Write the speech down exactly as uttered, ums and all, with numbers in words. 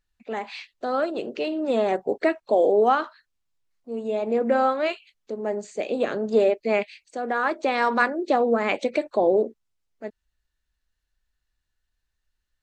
hoặc là tới những cái nhà của các cụ á, người già neo đơn ấy, tụi mình sẽ dọn dẹp nè, sau đó trao bánh trao quà cho các cụ.